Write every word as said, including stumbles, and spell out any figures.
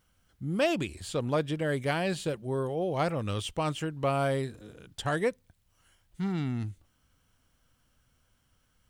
Maybe some legendary guys that were, oh, I don't know, sponsored by uh, Target? Hmm.